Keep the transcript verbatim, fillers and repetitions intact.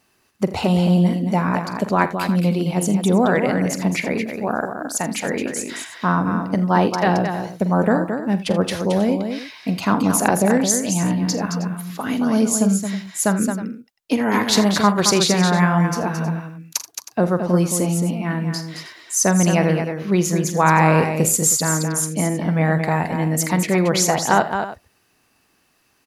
the pain that the Black community has endured in this country for centuries, um, in light of the murder of George Floyd and countless others, and um, finally some some interaction and conversation around um, over-policing and so many other reasons why the systems in America and in this country were set up